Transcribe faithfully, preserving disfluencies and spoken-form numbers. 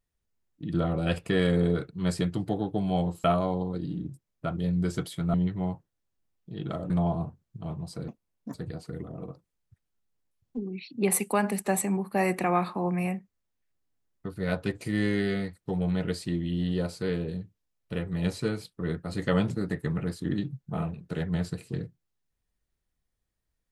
Y la verdad es que me siento un poco como frustrado y también decepcionado mismo. Y la verdad, no, no, no sé, no sé qué hacer, la verdad. Uy, ¿y hace cuánto estás en busca de trabajo, Miguel? Pues fíjate que como me recibí hace tres meses, pues básicamente desde que me recibí, van tres meses que,